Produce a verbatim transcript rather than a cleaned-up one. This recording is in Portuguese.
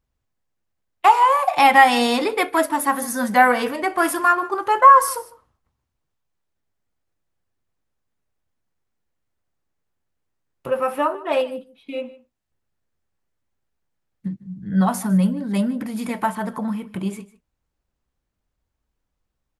Era ele, depois passava as visões da Raven, depois o maluco no pedaço. Provavelmente. Nossa, eu nem lembro de ter passado como reprise.